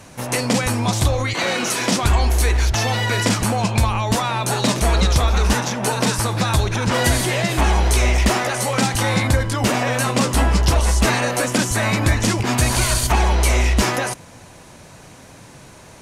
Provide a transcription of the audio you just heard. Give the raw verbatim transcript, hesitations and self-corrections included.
And when my story ends, triumphant trumpets mark my arrival. Upon you try the ritual to survival. You know me getting funky, that's what I came to do. And I'ma do just that if it's the same that you. Then get funky, that's